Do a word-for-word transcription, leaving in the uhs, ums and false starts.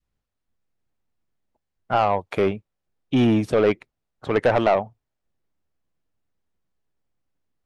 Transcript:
Ah, ok. Y sobre, sobre qué has hablado.